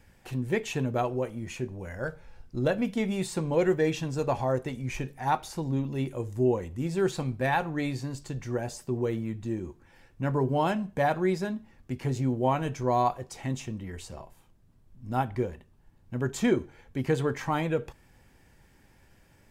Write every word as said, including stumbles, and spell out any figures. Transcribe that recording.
conviction about what you should wear, let me give you some motivations of the heart that you should absolutely avoid. These are some bad reasons to dress the way you do. Number one, bad reason, because you want to draw attention to yourself. Not good. Number two, because we're trying to